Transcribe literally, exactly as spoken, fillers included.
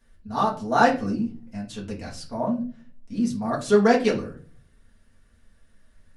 "Not likely," answered the Gascon. "These marks are regular."